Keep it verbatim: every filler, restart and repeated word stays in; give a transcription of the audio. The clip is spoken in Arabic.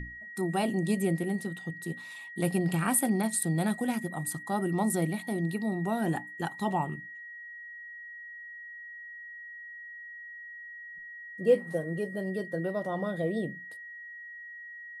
وباقي الانجيديانت اللي انت بتحطيه. لكن كعسل نفسه ان انا اكلها هتبقى مسكره بالمنظر اللي احنا بنجيبه من بره، لا لا طبعا. جدا جدا جدا بيبقى طعمها غريب.